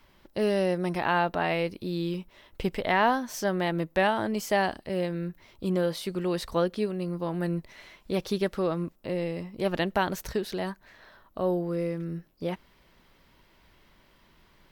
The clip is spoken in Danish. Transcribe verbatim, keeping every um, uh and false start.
Øh, man kan arbejde i P P R, som er med børn især, øh, i noget psykologisk rådgivning, hvor man jeg kigger på, om, øh, ja, hvordan barnets trivsel er. Og øh, ja.